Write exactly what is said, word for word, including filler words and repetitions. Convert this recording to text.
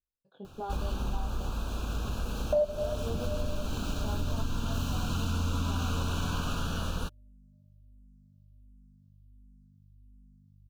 kırklarda ellilerde.